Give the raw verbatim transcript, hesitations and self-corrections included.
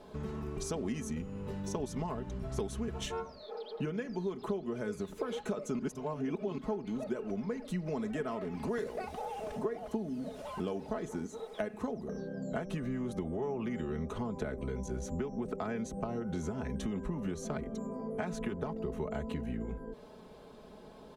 So easy, so smart, so switch. Your neighborhood Kroger has the fresh cuts and list of our produce that will make you want to get out and grill. Great food, low prices at Kroger. AccuView is the world leader in contact lenses built with eye-inspired design to improve your sight. Ask your doctor for AccuView.